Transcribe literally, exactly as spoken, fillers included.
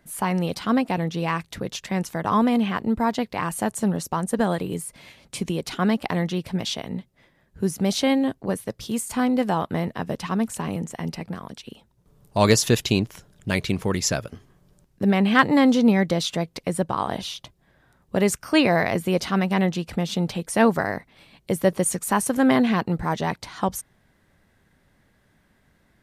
signed the Atomic Energy Act, which transferred all Manhattan Project assets and responsibilities to the Atomic Energy Commission, whose mission was the peacetime development of atomic science and technology. August fifteenth, nineteen forty-seven. The Manhattan Engineer District is abolished. What is clear as the Atomic Energy Commission takes over is that the success of the Manhattan Project helps